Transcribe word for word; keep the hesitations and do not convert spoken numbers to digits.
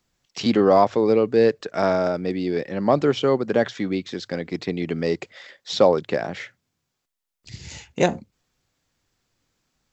teeter off a little bit, uh, maybe in a month or so, but the next few weeks is going to continue to make solid cash. Yeah.